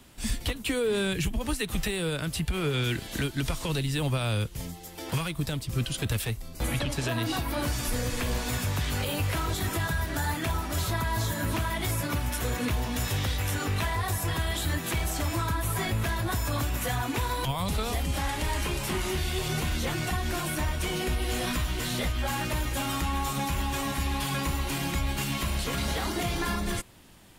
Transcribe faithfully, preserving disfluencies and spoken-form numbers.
Quelques, euh, je vous propose d'écouter euh, un petit peu euh, le, le parcours d'Alizée. On va, euh, on va réécouter un petit peu tout ce que tu as fait depuis toutes ces années. Encore.